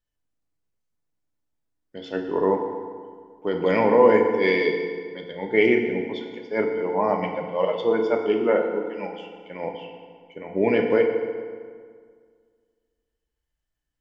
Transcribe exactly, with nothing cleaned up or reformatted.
Exacto, bro. Pues bueno, bro, este, me tengo que ir, tengo cosas que hacer, pero ah, me encantó hablar sobre esa película, algo que nos, que nos, que nos une, pues.